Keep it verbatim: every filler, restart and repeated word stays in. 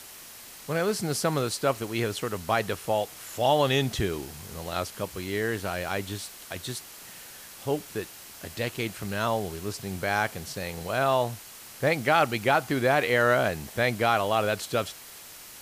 When I listen to some of the stuff that we have sort of by default fallen into in the last couple of years, I, I just I just hope that a decade from now we'll be listening back and saying, well, thank God we got through that era, and thank God a lot of that stuff's